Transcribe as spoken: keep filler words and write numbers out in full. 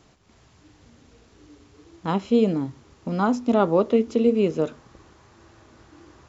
афина у нас не работает телевизор